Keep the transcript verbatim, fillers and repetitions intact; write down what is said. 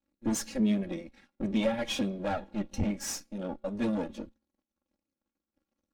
this community with the action that it takes, you know, a village.